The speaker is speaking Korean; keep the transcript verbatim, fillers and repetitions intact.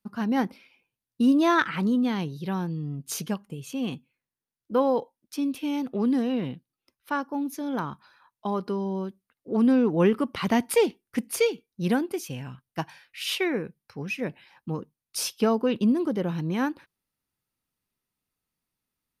하면 이냐 아니냐 이런 직역 대신 "너 今天 오늘 发工资了. 어 너 오늘 월급 받았지? 그치?" 이런 뜻이에요. 그러니까 是不是뭐 직역을 있는 그대로 하면